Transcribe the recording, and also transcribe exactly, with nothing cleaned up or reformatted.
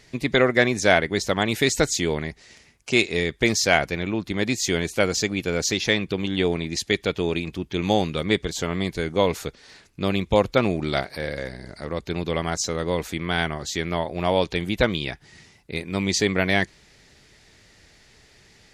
per organizzare questa manifestazione che, eh, pensate, nell'ultima edizione è stata seguita da seicento milioni di spettatori in tutto il mondo. A me personalmente del golf non importa nulla, eh, avrò tenuto la mazza da golf in mano sì e no una volta in vita mia e non mi sembra neanche